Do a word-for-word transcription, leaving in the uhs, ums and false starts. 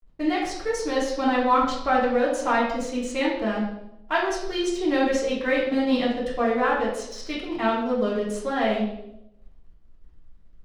The next Christmas, when I walked by the roadside to see Santa, I was pleased to notice a great many of the toy rabbits sticking out of the loaded sleigh.